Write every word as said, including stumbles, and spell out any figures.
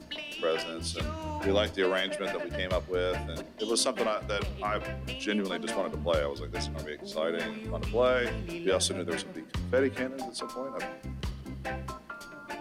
residents, and we liked the arrangement that we came up with, and it was something I, that I genuinely just wanted to play. I was like, this is going to be exciting and fun to play. We also knew there was going to be confetti cannons at some point. I mean,